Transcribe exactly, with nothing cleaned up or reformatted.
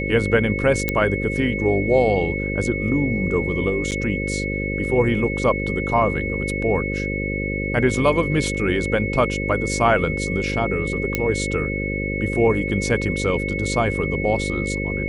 He has been impressed by the cathedral wall as it loomed over the low streets before he looks up to the carving of its porch. And his love of mystery has been touched by the silence and the shadows of the cloister before he can set himself to decipher the bosses on its